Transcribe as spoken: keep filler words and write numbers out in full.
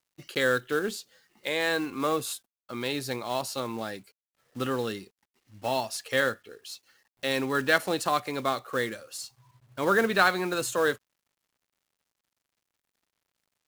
characters and most amazing, awesome, like literally boss characters. And we're definitely talking about Kratos. And we're going to be diving into the story of